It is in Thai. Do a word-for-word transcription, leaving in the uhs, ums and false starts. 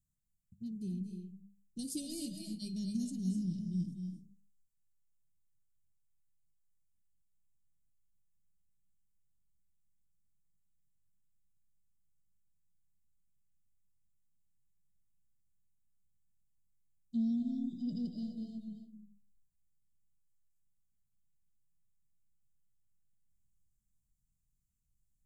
นั่นดีเราคิดว่าอยากกินอะไรกันถ้าสั่งอาหารอ่ะอ๋อเออเออเออเออ